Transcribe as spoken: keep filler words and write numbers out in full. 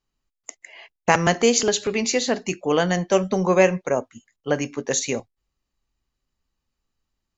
Tanmateix, les províncies s'articulen entorn d'un govern propi, la Diputació.